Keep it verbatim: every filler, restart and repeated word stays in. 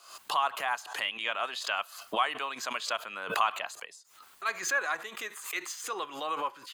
podcast ping, you got other stuff. Why are you building so much stuff in the podcast space? Like you said, I think it's it's still a lot of opportunity